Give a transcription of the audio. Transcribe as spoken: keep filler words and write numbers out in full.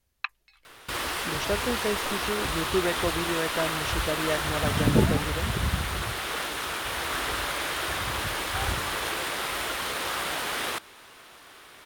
Gustatzen zaizkizu YouTubeko bideoetan musikariak nola jantuten diren?